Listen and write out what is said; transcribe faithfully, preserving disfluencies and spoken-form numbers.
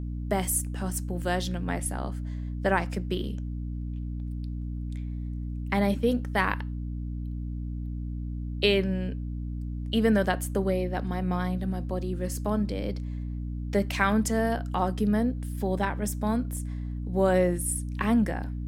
best possible version of myself that I could be. And I think that in, even though that's the way that my mind and my body responded, the counter argument for that response was anger.